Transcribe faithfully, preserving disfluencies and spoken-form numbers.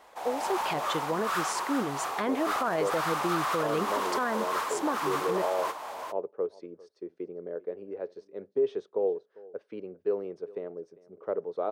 also captured one of his schooners and her prize that had been for a length of time smuggled in the... all the proceeds to Feeding America, and he has just ambitious goals of feeding billions of families. It's incredible. So I